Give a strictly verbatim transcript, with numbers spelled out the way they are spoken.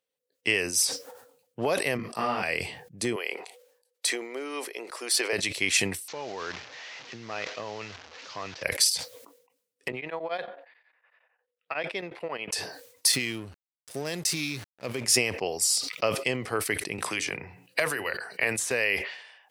is, what am I doing to move inclusive education forward in my own context? And you know what? I can point to plenty of examples of imperfect inclusion everywhere and say,